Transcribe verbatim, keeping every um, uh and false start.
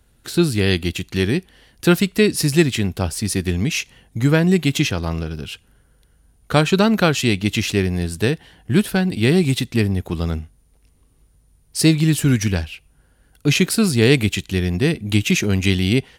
Sız yaya geçitleri, trafikte sizler için tahsis edilmiş güvenli geçiş alanlarıdır. Karşıdan karşıya geçişlerinizde lütfen yaya geçitlerini kullanın. Sevgili sürücüler, ışıksız yaya geçitlerinde geçiş önceliği